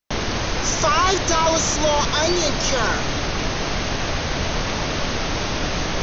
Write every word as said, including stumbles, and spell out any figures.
five dollar small onion cure.